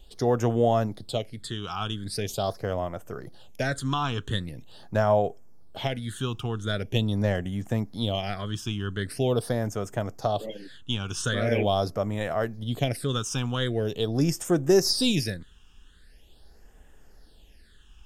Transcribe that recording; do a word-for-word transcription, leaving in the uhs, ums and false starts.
Georgia one, Kentucky two. I would even say South Carolina three. That's my opinion. Now, how do you feel towards that opinion there? Do you think, you know, obviously you're a big Florida fan, so it's kind of tough, right. you know, to say right. otherwise. But, I mean, are, do you kind of feel that same way where, at least for this season,